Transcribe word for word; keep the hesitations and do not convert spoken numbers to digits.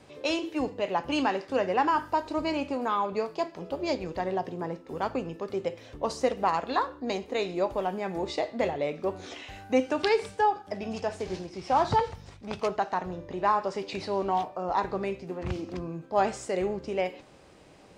E in più per la prima lettura della mappa troverete un audio che appunto vi aiuta nella prima lettura, quindi potete osservarla mentre io con la mia voce ve la leggo. Detto questo, vi invito a seguirmi sui social, di contattarmi in privato se ci sono uh, argomenti dove vi, um, può essere utile